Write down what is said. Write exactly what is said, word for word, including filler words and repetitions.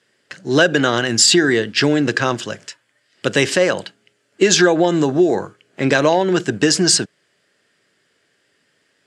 Lebanon and Syria joined the conflict, but they failed. Israel won the war and got on with the business of